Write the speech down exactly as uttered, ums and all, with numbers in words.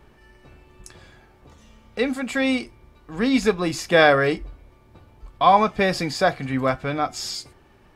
Infantry, reasonably scary. Armor piercing secondary weapon. That's